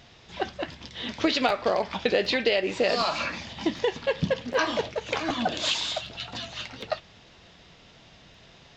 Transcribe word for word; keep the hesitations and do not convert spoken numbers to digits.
Push him out, Crow. That's your daddy's head. Oh. Ow. Ow.